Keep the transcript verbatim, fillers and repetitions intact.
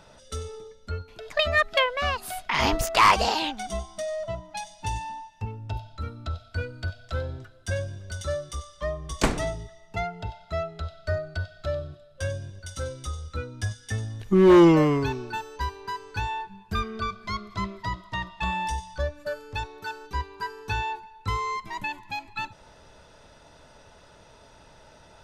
Clean up your mess. I'm starting. Hmm.